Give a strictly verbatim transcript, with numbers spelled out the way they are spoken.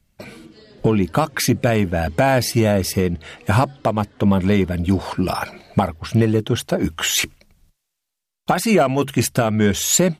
Oli kaksi päivää pääsiäiseen ja happamattoman leivän juhlaan. Markus neljätoista yksi. Asiaa mutkistaa myös se,